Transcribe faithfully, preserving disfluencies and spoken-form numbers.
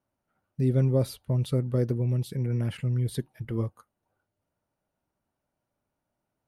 The event was sponsored by the Women's International Music Network.